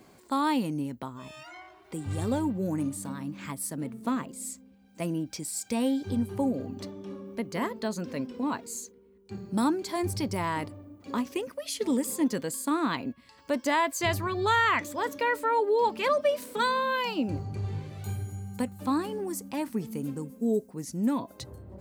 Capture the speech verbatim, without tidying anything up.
fire nearby. The yellow warning sign has some advice. They need to stay informed. But Dad doesn't think twice. Mum turns to Dad. I think we should listen to the sign. But Dad says, relax, let's go for a walk, it'll be fine. But fine was everything the walk was not.